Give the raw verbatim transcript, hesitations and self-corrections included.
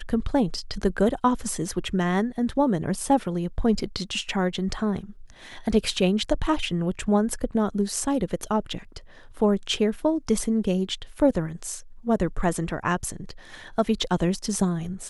lodged complaint to the good offices which man and woman are severally appointed to discharge in time, and exchanged the passion which once could not lose sight of its object for a cheerful, disengaged furtherance, whether present or absent, of each other's designs.